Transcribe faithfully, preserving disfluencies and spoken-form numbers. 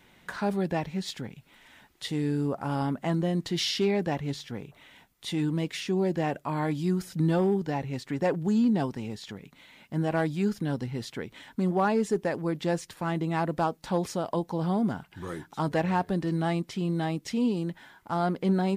cover that history, to um, and then to share that history, to make sure that our youth know that history, that we know the history, and that our youth know the history. I mean, why is it that we're just finding out about Tulsa, Oklahoma, right. uh, that happened in nineteen nineteen? Um, in